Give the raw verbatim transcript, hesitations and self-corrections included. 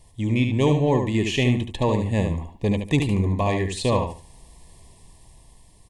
You need no more be ashamed of telling him than of thinking them by yourself.